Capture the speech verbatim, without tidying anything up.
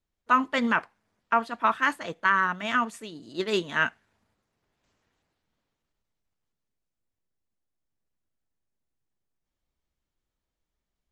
ต้องเป็นแบบเอาเฉพาะค่าสายตาไม่เอาสีอะไรอย่างเงี้ย